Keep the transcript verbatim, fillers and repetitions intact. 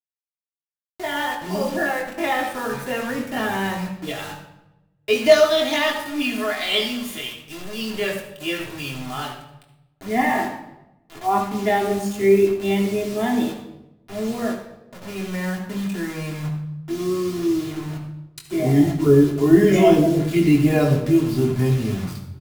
That will cut Cashworks every time. Yeah. It doesn't have to be for anything. You can just give me money. Yeah. Walking down the street, hand me money. It'll work. The American dream. Ooh. Yeah. We, we're, we're usually lucky to get other people's opinions.